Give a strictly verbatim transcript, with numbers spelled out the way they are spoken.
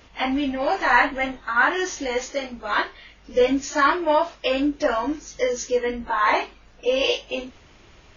And we know that when r is less than one, then sum of n terms is given by a in